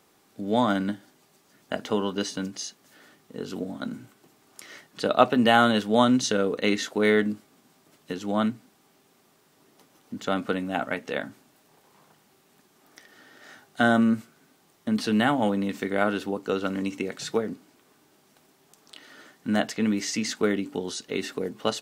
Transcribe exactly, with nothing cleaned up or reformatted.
one, that total distance is one. So up and down is one, so a squared is one. And so I'm putting that right there. Um, and so now all we need to figure out is what goes underneath the x squared. And that's going to be c squared equals a squared plus